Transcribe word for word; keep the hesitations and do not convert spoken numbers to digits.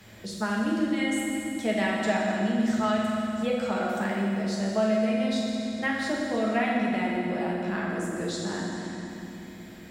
و میدونست که در جوانی میخواد یک کارآفرین بشه. والدینش نقش پررنگی در این بلند پروازی داشتن.